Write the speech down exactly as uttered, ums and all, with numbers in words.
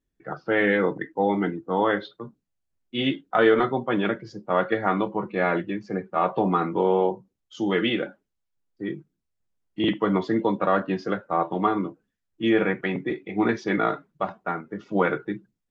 café, donde comen y todo esto. Y había una compañera que se estaba quejando porque a alguien se le estaba tomando su bebida, ¿sí? Y pues no se encontraba quién se la estaba tomando. Y de repente es una escena bastante fuerte